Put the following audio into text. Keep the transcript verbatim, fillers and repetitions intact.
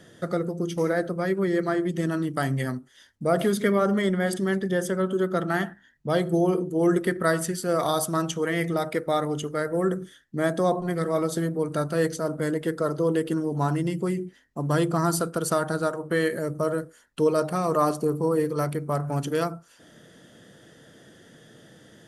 कल को कुछ हो रहा है तो भाई वो ई एम आई भी देना नहीं पाएंगे हम। बाकी उसके बाद में इन्वेस्टमेंट जैसे अगर तुझे करना है भाई, गोल्ड गोल्ड के प्राइसेस आसमान छू रहे हैं, एक लाख के पार हो चुका है गोल्ड। मैं तो अपने घर वालों से भी बोलता था एक साल पहले के कर दो, लेकिन वो मानी नहीं कोई। अब भाई कहाँ सत्तर साठ हजार रुपये पर तोला था और आज देखो एक लाख के पार पहुंच गया।